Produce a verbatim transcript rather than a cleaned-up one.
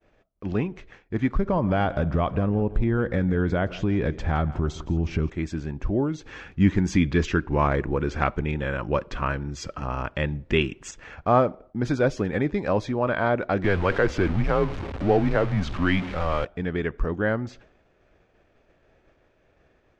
link. If you click on that, a drop down will appear, and there's actually a tab for school showcases and tours. You can see district-wide what is happening and at what times uh, and dates. Uh, Missus Essling, anything else you want to add? Again, like I said, we have, while we have these great uh, innovative programs,